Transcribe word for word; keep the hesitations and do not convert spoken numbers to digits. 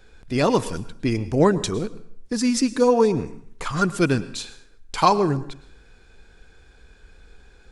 The elephant, being born to it, is easygoing, confident, tolerant.